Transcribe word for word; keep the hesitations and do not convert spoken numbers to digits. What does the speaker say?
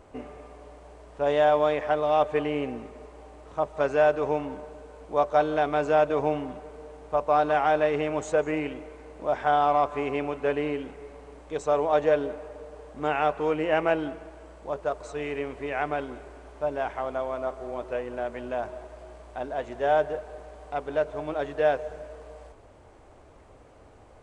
فيا ويح الغافلين، خف زادهم وقل مزادهم، فطال عليهم السبيل وحار فيهم الدليل. قصر أجل مع طول أمل وتقصير في عمل، فلا حول ولا قوة إلا بالله. الأجداد أبلتهم الأجداث،